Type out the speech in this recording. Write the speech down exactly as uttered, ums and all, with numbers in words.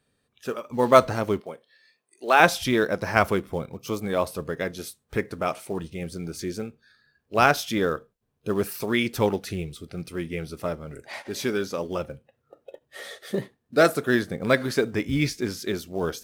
So we're about the halfway point. Last year at the halfway point, which wasn't the All-Star break, I just picked about forty games into the season. Last year, there were three total teams within three games of five hundred. This year, there's eleven. That's the crazy thing. And like we said, the East is is worse.